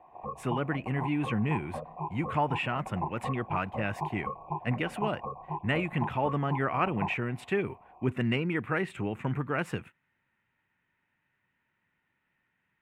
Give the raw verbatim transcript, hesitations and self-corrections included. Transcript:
Celebrity interviews or news, you call the shots on what's in your podcast queue. And guess what? Now you can call them on your auto insurance too, with the Name Your Price tool from Progressive.